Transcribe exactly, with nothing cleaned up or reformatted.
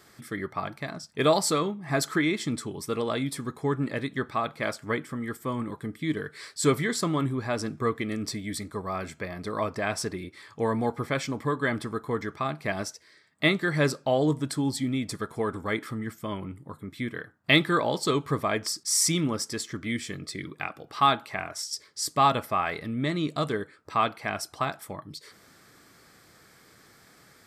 for your podcast. It also has creation tools that allow you to record and edit your podcast right from your phone or computer. So if you're someone who hasn't broken into using GarageBand or Audacity or a more professional program to record your podcast, Anchor has all of the tools you need to record right from your phone or computer. Anchor also provides seamless distribution to Apple Podcasts, Spotify, and many other podcast platforms.